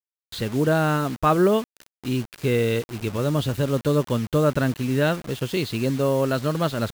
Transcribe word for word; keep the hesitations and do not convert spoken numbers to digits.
segura, Pablo, y que, y que podemos hacerlo todo con toda tranquilidad, eso sí, siguiendo las normas a las